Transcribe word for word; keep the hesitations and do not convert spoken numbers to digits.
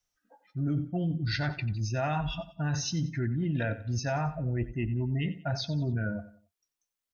Le pont Jacques-Bizard ainsi que l'île Bizard ont été nommés à son honneur.